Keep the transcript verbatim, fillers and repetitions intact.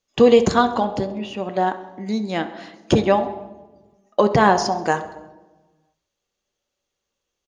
Tous les trains continuent sur la ligne Keihan Ōta à Sanga.